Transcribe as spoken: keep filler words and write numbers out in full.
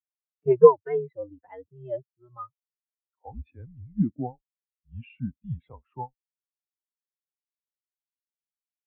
可以给我背一首李白的静夜思吗？床前明月光，疑是地上霜。